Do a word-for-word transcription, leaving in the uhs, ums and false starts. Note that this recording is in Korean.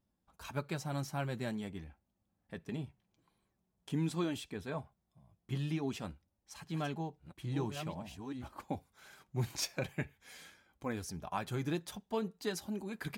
가볍게 사는 삶에 대한 이야기를 했더니 김소연 씨께서요. 빌리 오션, 사지 말고 빌려 오시오라고 문자를 보내셨습니다. 아, 저희들의 첫 번째 선곡에 그렇게